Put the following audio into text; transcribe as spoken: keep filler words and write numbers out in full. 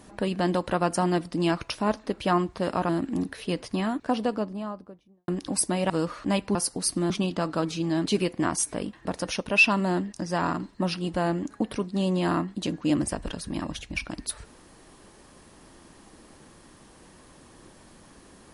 i będą prowadzone w dniach czwartego, piątego kwietnia, każdego dnia od godziny ósmej rano, najpóźniej z ósmej do godziny dziewiętnastej. Bardzo przepraszamy za możliwe utrudnienia i dziękujemy za wyrozumiałość mieszkańców.